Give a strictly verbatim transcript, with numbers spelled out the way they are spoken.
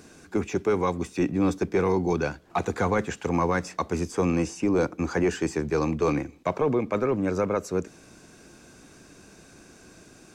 КЧП в августе девяносто первого года. Атаковать и штурмовать оппозиционные силы, находившиеся в Белом доме. Попробуем подробнее разобраться в этом.